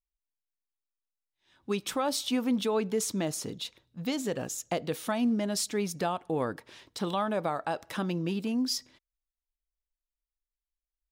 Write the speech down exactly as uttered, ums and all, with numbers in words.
We trust you've enjoyed this message. Visit us at Dufresne Ministries dot org to learn of our upcoming meetings,